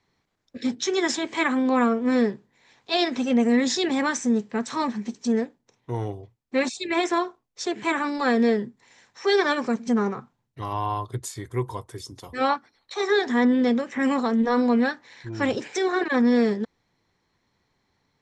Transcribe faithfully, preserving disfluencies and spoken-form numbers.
대충 해서 실패를 한 거랑은 A는 되게 내가 열심히 해봤으니까 처음 선택지는 어. 열심히 해서 실패를 한 거에는 후회가 남을 것 같진 않아. 아, 그치. 그럴 것 같아, 진짜. 내가 최선을 다했는데도 결과가 안 나온 거면 그래 음, 이쯤 하면은